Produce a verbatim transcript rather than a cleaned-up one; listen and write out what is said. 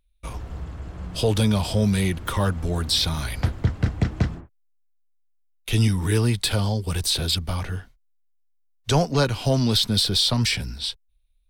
holding a homemade cardboard sign. Can you really tell what it says about her? Don't let homelessness assumptions